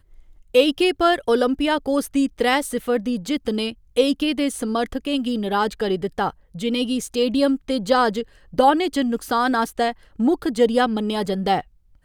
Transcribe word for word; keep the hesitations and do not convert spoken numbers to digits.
AEK पर Olympiacos दी त्रै सिफर दी जित्त ने एईके दे समर्थकें गी नराज करी दित्ता, जि'नें गी स्टेडियम ते ज्हाज दौनें च नुकसान आस्तै मुक्ख जरि'या मन्नेआ जंदा ऐ।